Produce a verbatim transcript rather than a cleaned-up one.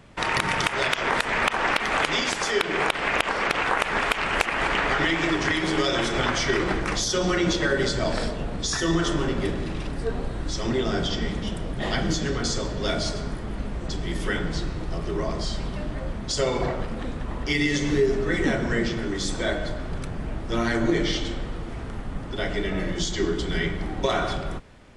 These two are making the dreams of others come true. So many charities help, so much money given, so many lives changed. I consider myself blessed to be friends of the Roths. So it is with great admiration and respect that I wished that I could introduce Stuart tonight, but